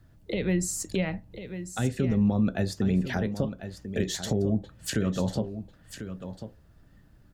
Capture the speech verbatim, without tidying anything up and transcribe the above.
It was, yeah, it was... I feel yeah. the mum is the main character, and it's told through a daughter. Through a daughter.